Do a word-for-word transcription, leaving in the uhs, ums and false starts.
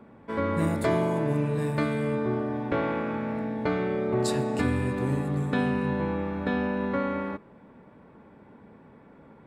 나도 몰래 찾게 되는